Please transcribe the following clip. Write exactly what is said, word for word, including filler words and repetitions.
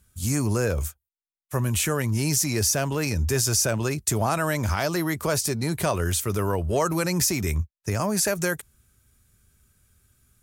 you live. From ensuring easy assembly and disassembly to honoring highly requested new colors for their award-winning seating, they always have their